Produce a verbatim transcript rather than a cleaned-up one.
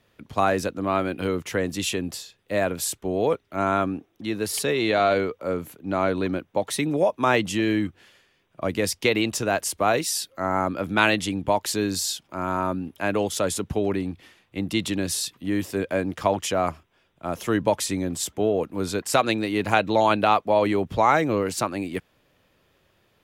players at the moment who have transitioned out of sport. Um, you're the C E O of No Limit Boxing. What made you, I guess, get into that space um, of managing boxers um, and also supporting Indigenous youth and culture uh, through boxing and sport? Was it something that you'd had lined up while you were playing, or is it something that you